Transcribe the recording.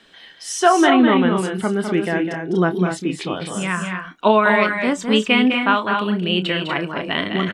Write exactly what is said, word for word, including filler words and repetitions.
So, so many, many moments, moments from this from weekend, weekend left me speechless. speechless. Yeah. yeah. Or, or this, this weekend, weekend felt like a major life event. event.